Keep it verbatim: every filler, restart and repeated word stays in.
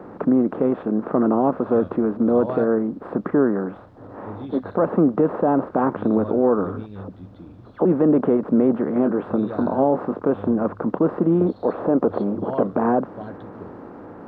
communication from an officer to his military superiors, expressing dissatisfaction with orders. He vindicates Major Anderson from all suspicion of complicity or sympathy with the bad